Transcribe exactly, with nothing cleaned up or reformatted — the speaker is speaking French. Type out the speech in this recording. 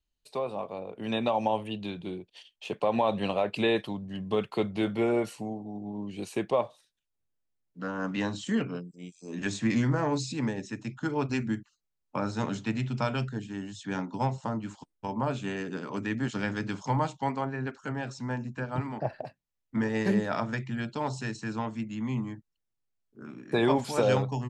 Toi, genre, euh, une énorme envie de, de, je sais pas moi, d'une raclette ou d'une bonne côte de bœuf ou je sais pas. Ben, bien sûr, je suis humain aussi, mais c'était que au début. Par exemple, je t'ai dit tout à l'heure que j'ai- je suis un grand fan du fromage et euh, au début, je rêvais de fromage pendant les, les premières semaines, littéralement. Mais avec le temps, ces, ces envies diminuent. Euh, C'est ouf, Parfois, j'ai ça. encore une